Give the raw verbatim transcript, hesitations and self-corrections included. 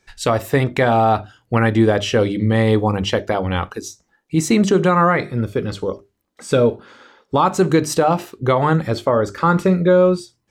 So I think uh, when I do that show, you may want to check that one out because he seems to have done all right in the fitness world. So lots of good stuff going as far as content goes.